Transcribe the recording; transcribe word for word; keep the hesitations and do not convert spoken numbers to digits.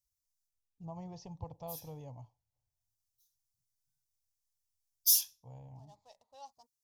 No me hubiese importado otro día más. Fue... Bueno, fue, fue bastante